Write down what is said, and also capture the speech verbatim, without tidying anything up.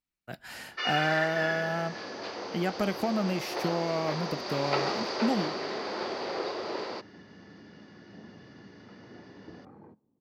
Е, я переконаний, що, ну, тобто, ну